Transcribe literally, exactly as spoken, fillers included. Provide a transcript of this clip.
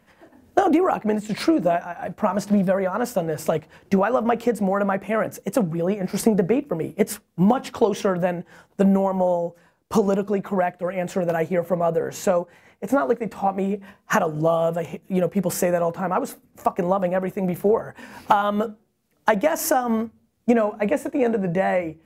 No, D-Rock, I mean, it's the truth. I, I promise to be very honest on this. Like, do I love my kids more than my parents? It's a really interesting debate for me. It's much closer than the normal politically correct or answer that I hear from others. So it's not like they taught me how to love. I, you know, people say that all the time. I was fucking loving everything before. Um, I guess, um, you know, I guess at the end of the day,